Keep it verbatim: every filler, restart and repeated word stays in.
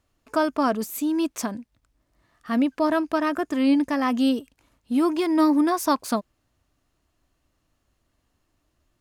विकल्पहरू सीमित छन्! हामी परम्परागत ऋणका लागि योग्य नहुन सक्छौँ।